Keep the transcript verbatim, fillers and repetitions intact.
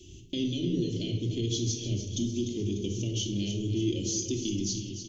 A number of applications have duplicated the functionality of stickies.